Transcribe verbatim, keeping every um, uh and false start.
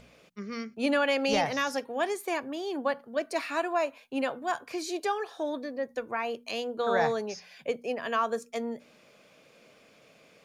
Mm-hmm. You know what I mean? Yes. And I was like, what does that mean? What, what, do, how do I, you know, well, cause you don't hold it at the right angle. Correct. And you, it, you know, and all this. And